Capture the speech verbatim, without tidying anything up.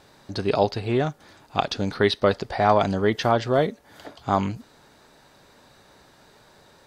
into the alter here uh, to increase both the power and the recharge rate. Um,